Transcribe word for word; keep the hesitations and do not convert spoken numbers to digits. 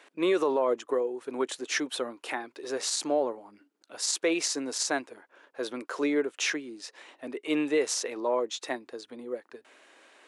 Near the large grove in which the troops are encamped is a smaller one. A space in the center has been cleared of trees, and in this a large tent has been erected.